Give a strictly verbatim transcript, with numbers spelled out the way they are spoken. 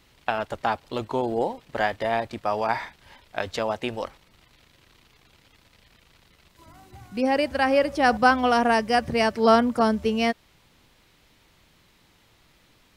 uh, tetap legowo berada di bawah uh, Jawa Timur. Di hari terakhir cabang olahraga triathlon kontingen